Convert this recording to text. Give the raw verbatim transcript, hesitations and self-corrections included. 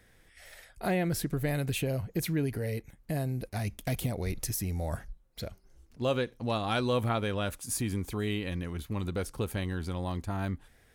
I am a super fan of the show. It's really great, and I, I can't wait to see more. So love it. Well, I love how they left season three, and it was one of the best cliffhangers in a long time.